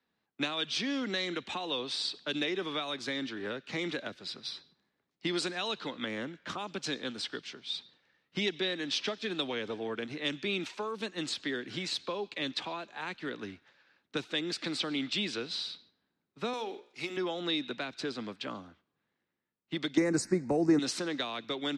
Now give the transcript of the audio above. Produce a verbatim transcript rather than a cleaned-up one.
Now a Jew named Apollos, a native of Alexandria, came to Ephesus. He was an eloquent man, competent in the scriptures. He had been instructed in the way of the Lord, and, and being fervent in spirit, he spoke and taught accurately the things concerning Jesus, though he knew only the baptism of John. He began to speak boldly in the synagogue, but when